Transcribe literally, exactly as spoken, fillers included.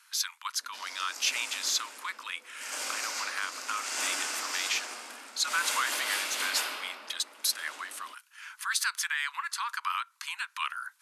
And what's going on changes so quickly, I don't want to have out-of-date information. So that's why I figured it's best that we just stay away from it. First up today, I want to talk about peanut butter.